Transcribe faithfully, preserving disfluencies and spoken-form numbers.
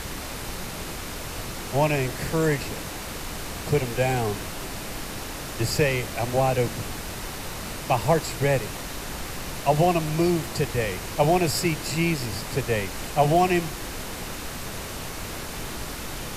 I want to encourage you, put them down, to say, I'm wide open. My heart's ready. I want to move today. I want to see Jesus today. I want him